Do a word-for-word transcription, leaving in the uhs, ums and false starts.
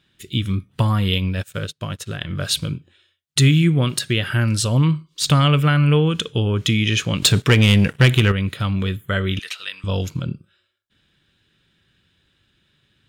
even buying their first buy-to-let investment. Do you want to be a hands-on style of landlord, or do you just want to bring in regular income with very little involvement?